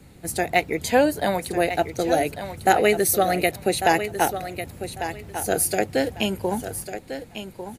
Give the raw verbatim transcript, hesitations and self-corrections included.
Start at your toes and work your way up the leg. That way the swelling gets pushed back up. So start the ankle. So start the ankle.